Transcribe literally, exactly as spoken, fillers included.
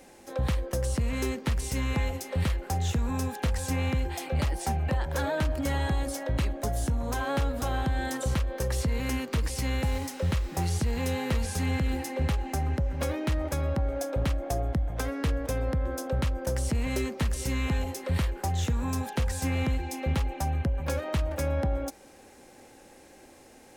Такси, такси, хочу в такси, я тебя обнять и поцеловать. Такси, такси, вези, вези. Такси, такси, хочу в такси.